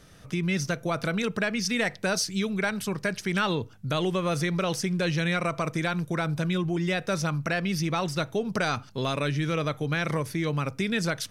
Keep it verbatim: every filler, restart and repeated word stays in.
Més de quatre mil premis directes i un gran sorteig final. De l'u de desembre al cinc de gener es repartiran quaranta mil butlletes amb premis i vals de compra. La regidora de Comerç, Rocío Martínez, explica